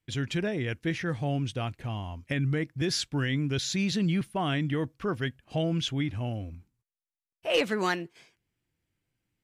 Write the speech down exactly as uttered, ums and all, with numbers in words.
or today at fisher homes dot com and make this spring the season you find your perfect home sweet home. Hey, everyone.